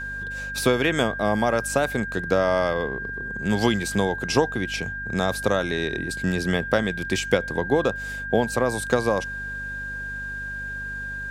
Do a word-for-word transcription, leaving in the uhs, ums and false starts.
В свое время Марат Сафин, когда ну, вынес Новака Джоковича на Австралии, если не изменять память, две тысячи пятого года, он сразу сказал, что